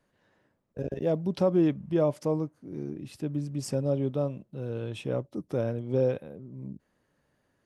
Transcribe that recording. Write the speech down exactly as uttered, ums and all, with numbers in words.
E, ya bu tabii bir haftalık, e, işte biz bir senaryodan e, şey yaptık da yani ve